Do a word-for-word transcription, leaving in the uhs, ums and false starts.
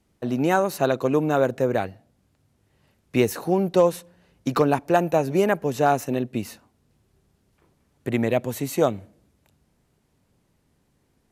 alineados a la columna vertebral, pies juntos y con las plantas bien apoyadas en el piso. Primera posición.